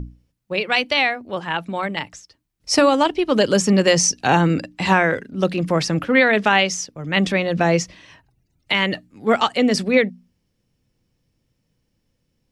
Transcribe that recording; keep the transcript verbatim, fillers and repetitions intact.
Wait right there. We'll have more next. So a lot of people that listen to this um, are looking for some career advice or mentoring advice. And we're in this weird